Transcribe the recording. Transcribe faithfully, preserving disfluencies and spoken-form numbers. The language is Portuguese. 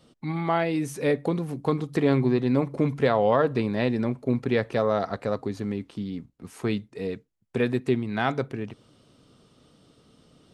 Mas é quando, quando o triângulo ele não cumpre a ordem, né? Ele não cumpre aquela, aquela coisa meio que foi é, pré-determinada para ele